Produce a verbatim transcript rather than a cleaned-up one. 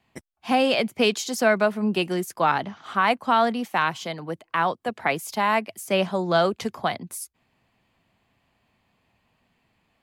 Hey, it's Paige DeSorbo from Giggly Squad. High quality fashion without the price tag. Say hello to Quince.